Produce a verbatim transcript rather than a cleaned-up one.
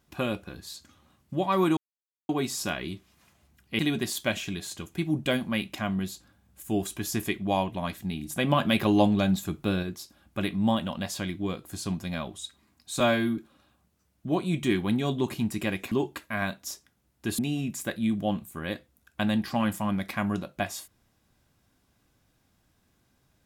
purpose. What I would always say, particularly with this specialist stuff, people don't make cameras for specific wildlife needs. They might make a long lens for birds, but it might not necessarily work for something else. So what you do when you're looking to get a look at the needs that you want for it, and then try and find the camera that best